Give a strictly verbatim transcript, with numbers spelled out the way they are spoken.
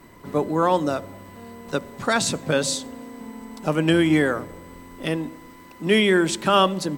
But we're on the, the precipice of a new year. And New Year's comes and